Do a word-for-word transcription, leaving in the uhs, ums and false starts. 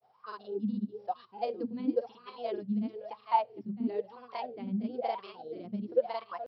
di indirizzo. Nel documento si segnalano diversi aspetti su cui la Giunta intende intervenire per risolvere questi